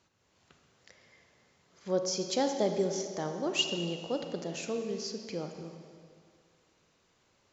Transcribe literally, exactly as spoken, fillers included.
Вот сейчас добился того, что мне кот подошел в лесу пернул.